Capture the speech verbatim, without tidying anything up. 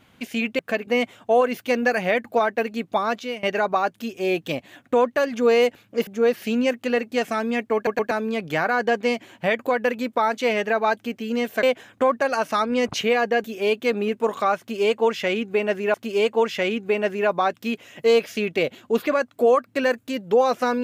सीटें खरीदें और इसके अंदर हेड क्वार्टर की पाँच है, हैदराबाद की एक है। टोटल जो है इस जो है सीनियर किलर की असामियाँ टोटल असामियाँ ग्यारह अदद हैं। हेड क्वार्टर की पाँच है, हैदराबाद की तीन है। टोटल असामियाँ छः अदद की एक है, मीरपुर खास की एक और शहीद बेनज़ीरा की एक और शहीद बेनज़ीराबाद की एक सीट है। उसके बाद कोर्ट क्लर्क की दो असामियाँ